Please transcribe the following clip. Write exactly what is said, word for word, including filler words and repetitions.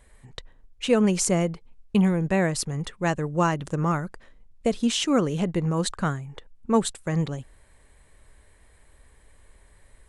She only said, in her embarrassment rather wide of the mark, that he surely had been most kind, most friendly.